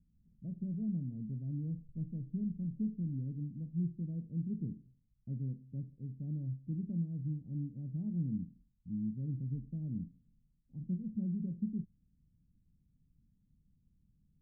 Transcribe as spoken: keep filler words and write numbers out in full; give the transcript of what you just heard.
Was Herr Wörmann meinte, war nur, dass das Hirn von vierzehnjährigen noch nicht so weit entwickelt. Also, dass es da noch gewissermaßen an Erfahrungen, wie soll ich das jetzt sagen? Ach, das ist mal wieder typisch